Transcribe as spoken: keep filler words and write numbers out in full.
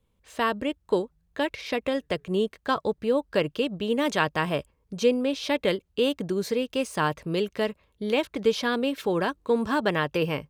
Fabric को cut shuttle तकनीक का उपयोग करके बीना जाता है जिनमें शटल एक दूसरे के साथ मिलकर लेफ़्ट दिशा में फोड़ा कुंभा बनाते हैं।